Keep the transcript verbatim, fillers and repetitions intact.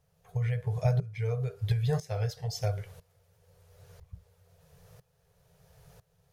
Projet pour AdoJob devient sa responsable.